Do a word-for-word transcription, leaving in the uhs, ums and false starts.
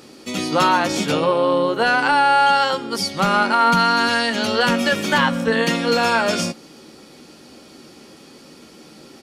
That's why I show them a smile, and if nothing less.